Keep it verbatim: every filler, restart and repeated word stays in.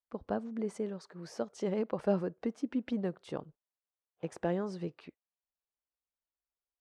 pour pas vous blesser lorsque vous sortirez pour faire votre petit pipi nocturne. Expérience vécue.